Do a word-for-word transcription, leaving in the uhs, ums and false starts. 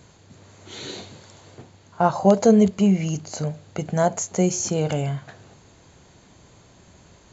охота на певицу пятнадцатая серия